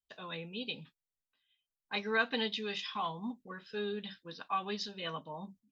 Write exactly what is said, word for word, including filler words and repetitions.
O A meeting. I grew up in a Jewish home where food was always available,